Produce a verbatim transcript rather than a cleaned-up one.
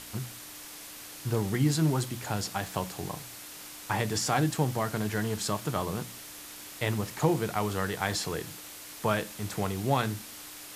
The reason was because I felt alone. I had decided to embark on a journey of self-development, and with COVID, I was already isolated. But in twenty-one,